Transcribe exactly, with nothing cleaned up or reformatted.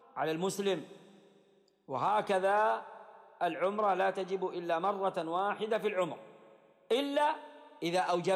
على المسلم. وهكذا العمرة لا تجب إلا مرة واحدة في العمر إلا إذا أوجب